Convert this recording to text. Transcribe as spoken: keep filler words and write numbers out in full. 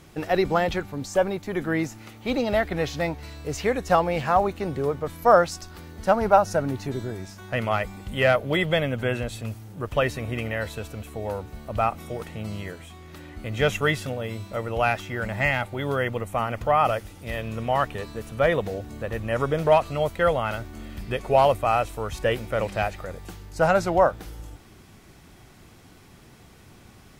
And Eddie Blanchard from seventy-two degrees Heating and Air Conditioning is here to tell me how we can do it. But first, tell me about seventy-two degrees. Hey Mike, yeah, we've been in the business in replacing heating and air systems for about fourteen years. And just recently, over the last year and a half, we were able to find a product in the market that's available that had never been brought to North Carolina that qualifies for state and federal tax credits. So how does it work?